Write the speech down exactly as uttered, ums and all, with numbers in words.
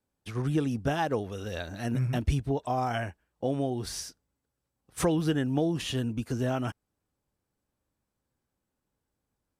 really bad over there, and mm-hmm. and people are almost frozen in motion because they don't know